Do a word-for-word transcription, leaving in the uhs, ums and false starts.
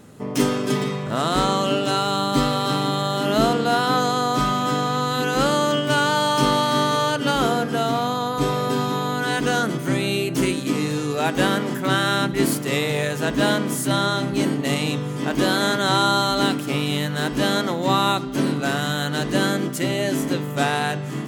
I done climbed your stairs, I done sung your name, I done all I can, I done walked the line, I done testified